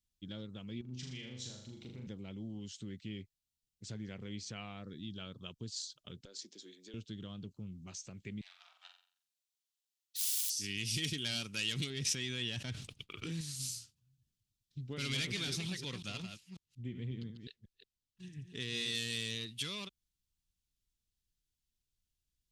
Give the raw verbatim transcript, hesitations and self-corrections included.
Y la verdad me dio mucho miedo, o sea, tuve que prender la luz, tuve que salir a revisar y la verdad, pues, ahorita si te soy sincero, estoy grabando con bastante miedo. Sí, la verdad, yo me hubiese ido ya. Bueno, pero mira que me haces recordar. Dime, dime, dime. Eh, yo